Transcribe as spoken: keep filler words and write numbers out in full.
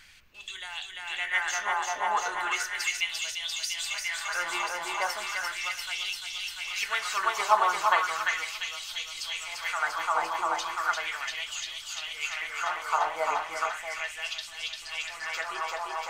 ou de la, de la, de la nature ou de l'espèce humaine, on va dire, euh, des, euh, des personnes qui vont devoir travailler, qui vont être sur le terrain dans le travail, dans le travail, travailler pour l'écologie, travailler dans la nature, travailler avec les enfants, handicapés, handicapés,